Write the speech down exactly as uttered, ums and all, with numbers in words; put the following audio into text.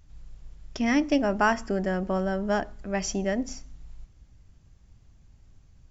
can I take a bus to the Boulevard Residence